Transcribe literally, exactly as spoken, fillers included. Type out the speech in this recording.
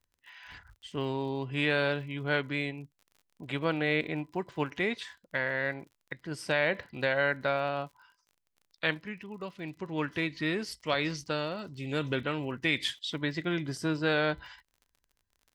So here you have been given a input voltage, and it is said that the amplitude of input voltage is twice the general background voltage. So basically this is a